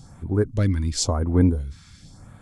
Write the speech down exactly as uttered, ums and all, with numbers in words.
lit by many side windows.